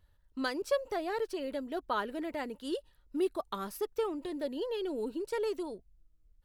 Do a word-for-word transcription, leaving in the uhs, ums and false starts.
మంచం తయారు చేయడంలో పాల్గొనటానికి మీకు ఆసక్తి ఉంటుందని నేను ఊహించలేదు.